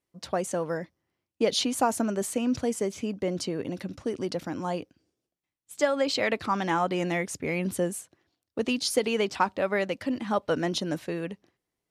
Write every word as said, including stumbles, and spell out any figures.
twice over, yet she saw some of the same places he'd been to in a completely different light. Still, they shared a commonality in their experiences. With each city they talked over, they couldn't help but mention the food.